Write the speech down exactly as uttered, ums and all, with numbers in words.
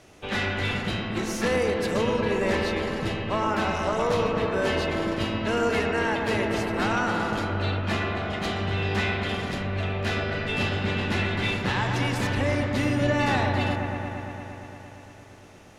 You say you told me that you wanna hold me, but you know you're not that strong. I just can't do that.